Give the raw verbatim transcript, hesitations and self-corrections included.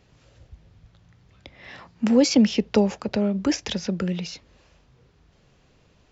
восемь хитов которые быстро забылись